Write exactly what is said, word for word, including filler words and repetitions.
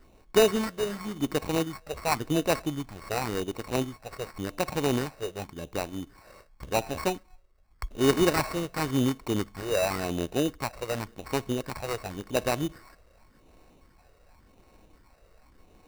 Dans une interview de quatre-vingt-dix pour cent, avec mon casque Bluetooth, hein, de quatre-vingt-dix pour cent, il y a quatre-vingt-neuf, donc il a perdu trois pour cent. Et vibration quinze minutes connecté à mon compte, quatre-vingt-neuf pour cent, il y a quatre-vingt-cinq. Donc il a perdu